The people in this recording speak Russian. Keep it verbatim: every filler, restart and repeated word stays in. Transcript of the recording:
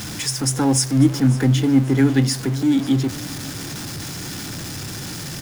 Общество стало свидетелем окончания периода деспотии и репрессий.